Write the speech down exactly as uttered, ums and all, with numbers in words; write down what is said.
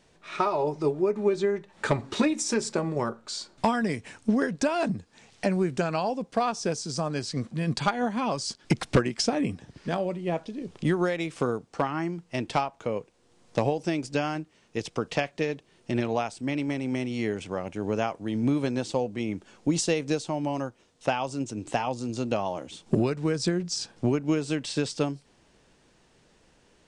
how the Woodwizard complete system works. Arnie, we're done. And we've done all the processes on this entire house. It's pretty exciting. Now what do you have to do? You're ready for prime and top coat. The whole thing's done. It's protected. And it'll last many, many, many years, Roger, without removing this whole beam. We saved this homeowner thousands and thousands of dollars. Wood Wizards? Wood Wizard system.